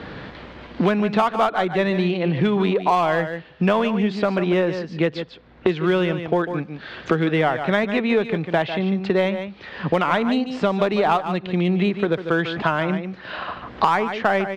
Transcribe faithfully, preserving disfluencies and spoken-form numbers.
when we talk about identity and who we are, knowing who somebody is gets is really important for who they are. Can I give you a confession today? When I meet somebody out in the community for the first time, I try